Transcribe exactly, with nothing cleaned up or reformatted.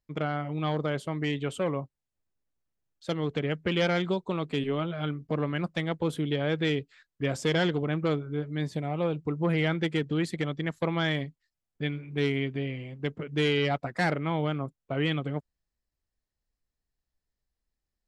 contra una horda de zombies yo solo. O sea, me gustaría pelear algo con lo que yo al, al, por lo menos tenga posibilidades de, de hacer algo. Por ejemplo, de, mencionaba lo del pulpo gigante que tú dices que no tiene forma de, de, de, de, de, de atacar, ¿no? Bueno, está bien, no tengo